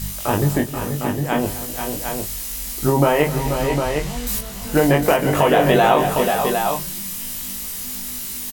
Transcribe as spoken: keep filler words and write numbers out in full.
อ่านหนังสืออ่านอ่านอ่านอ่านอ่านรู้ไหมรู้ไหมเรื่องนั้นกลายเป็นเขาใหญ่ไปแล้วเขาใหญ่ไปแล้ว